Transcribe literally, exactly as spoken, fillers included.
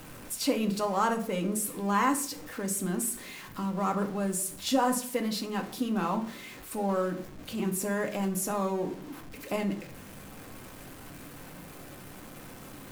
It's changed a lot of things. Last Christmas, uh, Robert was just finishing up chemo for cancer, and so, and